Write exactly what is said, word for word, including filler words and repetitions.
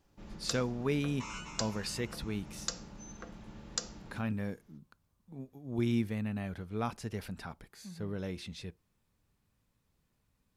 So we, over six weeks, kind of weave in and out of lots of different topics. Mm-hmm. So relationship,